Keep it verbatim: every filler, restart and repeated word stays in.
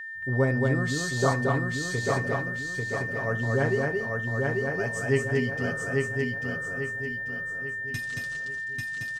When, when you're stuck together, together, together, are you ready? Are you ready? Let's dig deep, let's dig deep, let's dig deep, let's dig deep.